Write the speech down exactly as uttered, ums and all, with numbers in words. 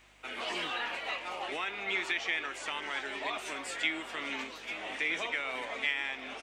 One musician or songwriter influenced you from days ago, and